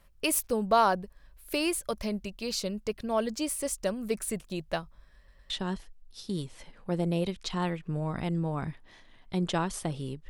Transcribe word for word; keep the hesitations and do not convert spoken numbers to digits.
ਇਸ ਤੋਂ ਬਾਅਦ ਫੇਸ ਔਥੈਂਟੀਕੇਸ਼ਨ ਟੈਕਨੋਲੋਜੀ ਸਿਸਟਮ ਵਿਕਸਿਤ ਕੀਤਾ। Shah Heath, where the native chattered more and more, and Josh Sahib,